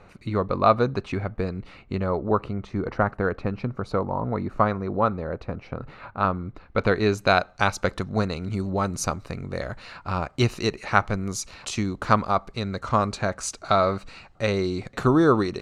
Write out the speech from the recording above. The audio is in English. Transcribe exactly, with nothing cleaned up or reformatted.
your beloved that you have been, you know, working to attract their attention for so long. Well, you finally won their attention. Um, but there is that aspect of winning. You won something there. Uh, if it happens to come up in the context of a career reading,